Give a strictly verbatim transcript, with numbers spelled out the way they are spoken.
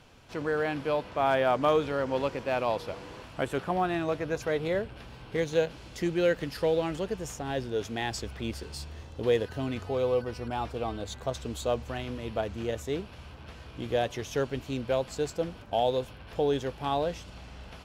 It's a rear end built by uh, Moser, and we'll look at that also. All right, so come on in and look at this right here. Here's the tubular control arms. Look at the size of those massive pieces. The way the Koni coilovers are mounted on this custom subframe made by D S E. You got your serpentine belt system. All those pulleys are polished.